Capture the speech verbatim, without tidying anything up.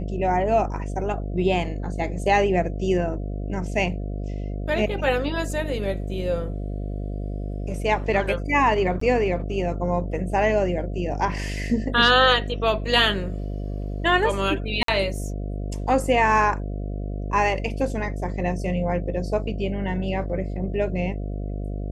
tranquilo algo, hacerlo bien, o sea, que sea divertido, no sé. Pero es que para mí va a ser divertido. Que sea, pero bueno. que sea divertido, divertido, como pensar algo divertido. Ah, ah tipo plan. No, no como sé. Actividades. O sea, a ver, esto es una exageración igual, pero Sofi tiene una amiga, por ejemplo, que